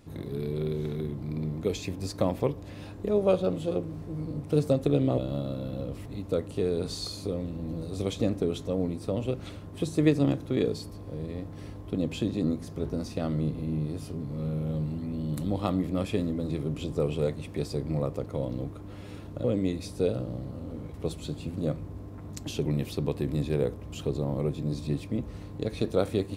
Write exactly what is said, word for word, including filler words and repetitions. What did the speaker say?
gości w dyskomfort. Ja uważam, że to jest na tyle małe i takie zrośnięte już tą ulicą, że wszyscy wiedzą, jak tu jest. I tu nie przyjdzie nikt z pretensjami i z muchami w nosie i nie będzie wybrzydzał, że jakiś piesek mu lata koło nóg. Małe miejsce, wprost przeciwnie, szczególnie w soboty i w niedzielę, jak tu przychodzą rodziny z dziećmi, jak się trafi jakiś